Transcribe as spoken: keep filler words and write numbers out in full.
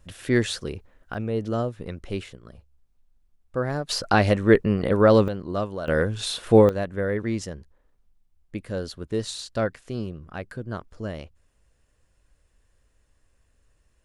Fiercely, I made love impatiently. Perhaps I had written irrelevant love letters for that very reason, because with this stark theme I could not play.